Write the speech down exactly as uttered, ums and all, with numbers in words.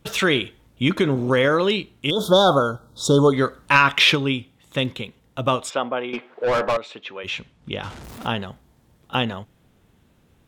Three, you can rarely, if ever, say what you're actually thinking about somebody or about a situation. Yeah, I know. I know.